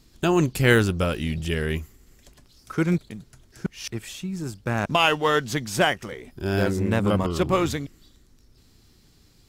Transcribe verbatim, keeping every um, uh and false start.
No one cares about you, Jerry. Couldn't... If she's as bad... My words exactly. Um, There's never much... Supposing...